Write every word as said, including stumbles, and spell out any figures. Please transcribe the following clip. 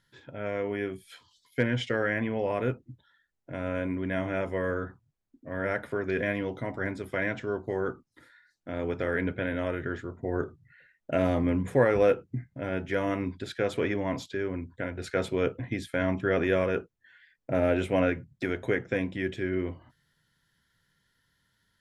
Uh, we have finished our annual audit, uh, and we now have our our A C for the annual comprehensive financial report uh, with our independent auditors report. Um, and before I let uh, John discuss what he wants to and kind of discuss what he's found throughout the audit, uh, I just want to give a quick thank you to